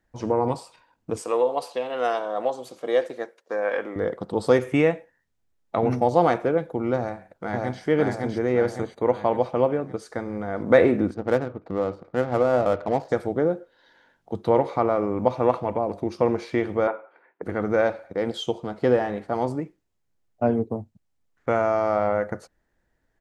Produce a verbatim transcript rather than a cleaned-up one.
مش برا مصر. بس لو جوه مصر يعني انا معظم سفرياتي كانت آه، اللي كنت بصيف فيها، او مش امم. معظمها يعني تقريبا كلها، ما كانش فيه غير اسكندريه بس اللي كنت بروح على البحر الابيض. بس كان باقي السفريات اللي كنت بسافرها بقى كمصيف وكده كنت بروح على البحر الاحمر بقى على طول، شرم الشيخ بقى، الغردقه، العين السخنه كده يعني، فاهم قصدي؟ ايوه طبعا. فكانت